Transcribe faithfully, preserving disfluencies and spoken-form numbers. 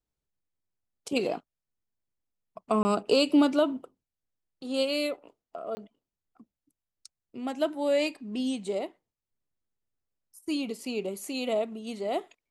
ठीक है। अ, एक मतलब ये अ, मतलब वो एक बीज है। सीड सीड है, सीड है, बीज है।